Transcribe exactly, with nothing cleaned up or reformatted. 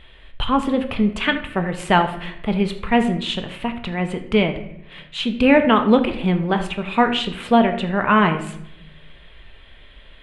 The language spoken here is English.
Positive contempt for herself that his presence should affect her as it did. She dared not look at him lest her heart should flutter to her eyes.